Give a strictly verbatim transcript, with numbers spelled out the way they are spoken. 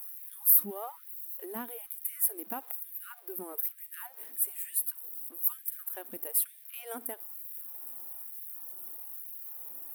En soi, la réalité, ce n'est pas prouvable devant un tribunal, c'est juste votre interprétation et l'interprétation.